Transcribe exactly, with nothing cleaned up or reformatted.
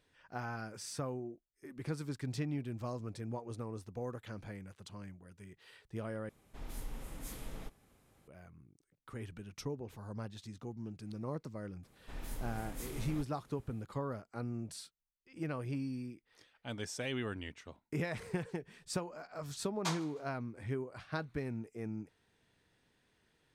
Uh, so because of his continued involvement in what was known as the Border Campaign at the time, where the, the I R A um, created a bit of trouble for Her Majesty's government in the north of Ireland, uh, he was locked up in the Curragh, and you know he and they say we were neutral. Yeah, so uh, of someone who um, who had been in